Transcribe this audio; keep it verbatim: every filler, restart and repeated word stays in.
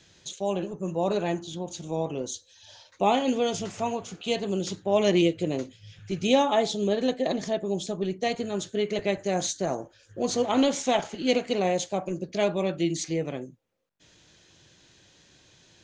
val en openbare ruimtes word verwaarloos. Baie inwoners ontvang ook verkeerde munisipale rekening. Die D A eis onmiddellike ingryping om stabiliteit en aanspreeklikheid te herstel. Ons sal aanhou veg vir eerlike leierskap en betroubare dienslewering.